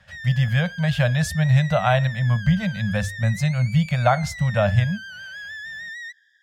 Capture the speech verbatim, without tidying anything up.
wie die Wirkmechanismen hinter einem Immobilieninvestment sind und wie gelangst du dahin?